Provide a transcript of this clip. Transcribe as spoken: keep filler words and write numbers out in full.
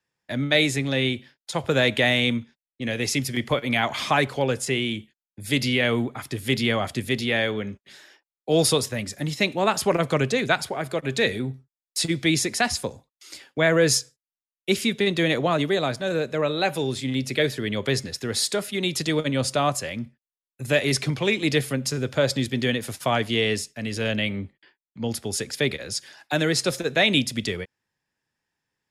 amazingly, top of their game. You know, they seem to be putting out high quality video after video after video and all sorts of things. And you think, well, that's what I've got to do. That's what I've got to do to be successful. Whereas if you've been doing it a while, you realize, no, that there are levels you need to go through in your business. There are stuff you need to do when you're starting that is completely different to the person who's been doing it for five years and is earning multiple six figures. And there is stuff that they need to be doing